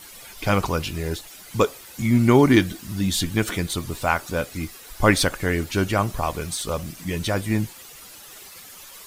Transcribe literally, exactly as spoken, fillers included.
chemical engineers. But you noted the significance of the fact that the party secretary of Zhejiang province, um, Yuan Jiajun,